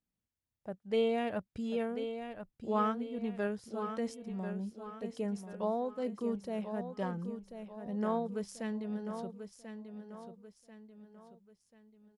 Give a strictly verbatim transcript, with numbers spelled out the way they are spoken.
But there appeared one universal testimony against all the good I had done and all the sentiments of